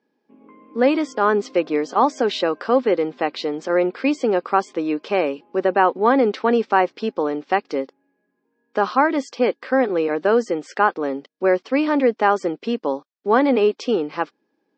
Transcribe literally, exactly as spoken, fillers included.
Latest O N S figures also show COVID infections are increasing across the U K, with about one in twenty-five people infected. The hardest hit currently are those in Scotland, where three hundred thousand people, one in eighteen, have